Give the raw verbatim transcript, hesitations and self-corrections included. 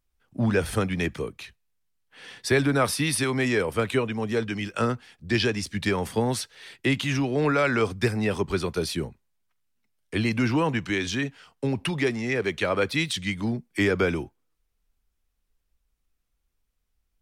ou la fin d'une époque. Celle de Narcisse et Omeyer, vainqueurs du mondial deux mille un, déjà disputé en France, et qui joueront là leur dernière représentation. Les deux joueurs du P S G ont tout gagné avec Karabatic, Guigou et Abalo.